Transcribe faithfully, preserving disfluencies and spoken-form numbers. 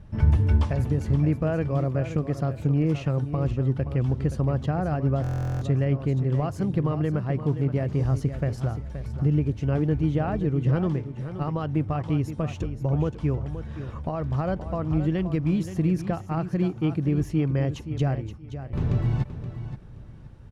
SBS Hindi पर गौरव वैष्णव के साथ सुनिए शाम पाँच बजे तक के मुख्य समाचार। आदिवासी चिल्लाई के निर्वासन के मामले में हाईकोर्ट ने दिया ऐतिहासिक फैसला। दिल्ली के चुनावी नतीजे आज, रुझानों में आम आदमी पार्टी स्पष्ट बहुमत की ओर, और भारत और न्यूजीलैंड के बीच सीरीज का आखिरी एक दिवसीय मैच जारी।